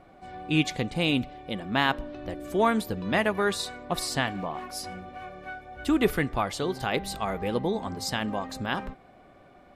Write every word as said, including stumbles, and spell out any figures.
each contained in a map that forms the metaverse of Sandbox. Two different parcel types are available on the Sandbox map.